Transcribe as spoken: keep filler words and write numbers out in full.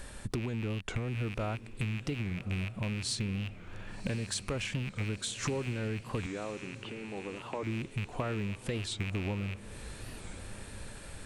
at the window turned her back indignantly on the scene. An expression of extraordinary cordiality came over the haughty, inquiring face of the woman.